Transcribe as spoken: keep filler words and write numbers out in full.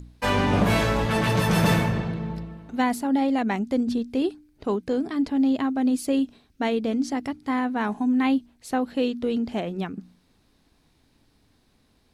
Và sau đây là bản tin chi tiết. Thủ tướng Anthony Albanese bay đến Jakarta vào hôm nay sau khi tuyên thệ nhậm